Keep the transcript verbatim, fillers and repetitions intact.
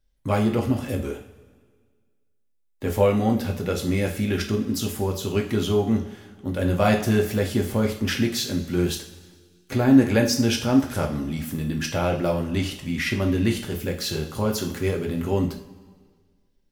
war jedoch noch Ebbe. Der Vollmond hatte das Meer viele Stunden zuvor zurückgesogen und eine weite Fläche feuchten Schlicks entblößt. Kleine glänzende Strandkrabben liefen in dem stahlblauen Licht wie schimmernde Lichtreflexe kreuz und quer über den Grund.